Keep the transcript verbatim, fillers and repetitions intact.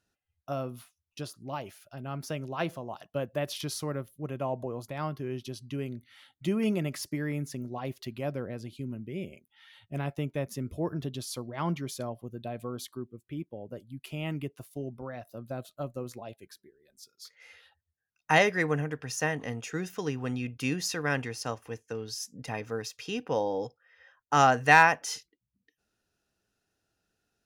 of just life. And I'm saying life a lot, but that's just sort of what it all boils down to, is just doing, doing and experiencing life together as a human being. And I think that's important to just surround yourself with a diverse group of people that you can get the full breadth of that, of those life experiences. I agree one hundred percent. And truthfully, when you do surround yourself with those diverse people, uh, that